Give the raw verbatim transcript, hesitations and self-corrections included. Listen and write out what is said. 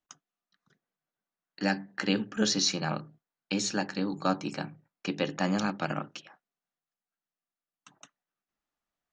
La creu processional és la creu gòtica que pertany a la parròquia.